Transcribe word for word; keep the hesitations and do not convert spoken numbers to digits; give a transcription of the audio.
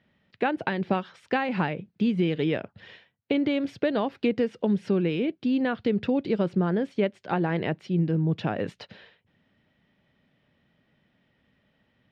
Ganz einfach Sky High, die Serie. In dem Spin-off geht es um Soleil, die nach dem Tod ihres Mannes jetzt alleinerziehende Mutter ist.